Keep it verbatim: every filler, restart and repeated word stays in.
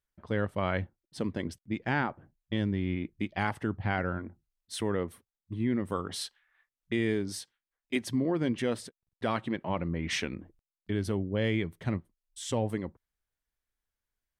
clarify some things. The app in the the after pattern sort of universe is, it's more than just document automation. It is a way of kind of solving a